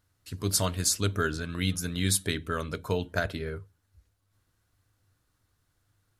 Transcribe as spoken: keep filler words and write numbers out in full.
He puts on his slippers and reads the newspaper on the cold patio.